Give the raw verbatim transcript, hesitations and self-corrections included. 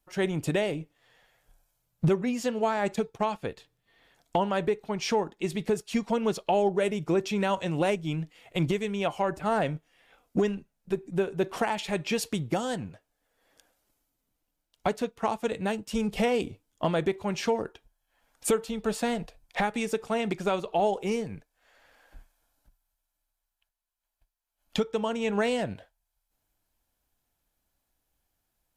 trading today, the reason why I took profit on my Bitcoin short is because KuCoin was already glitching out and lagging and giving me a hard time when the, the, the crash had just begun. I took profit at nineteen K on my Bitcoin short, thirteen percent. Happy as a clam because I was all in. Took the money and ran.